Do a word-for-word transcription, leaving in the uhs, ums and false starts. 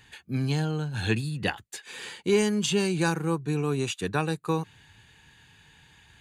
měl hlídat. Jenže jaro bylo ještě daleko